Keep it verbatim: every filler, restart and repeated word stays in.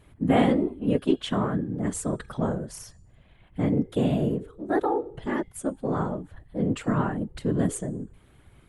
Then Yuki-chan nestled close and gave little pats of love and tried to listen.